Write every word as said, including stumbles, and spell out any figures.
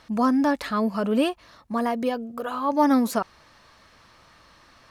बन्द ठाउँहरूले मलाई व्यग्र बनाउँछ।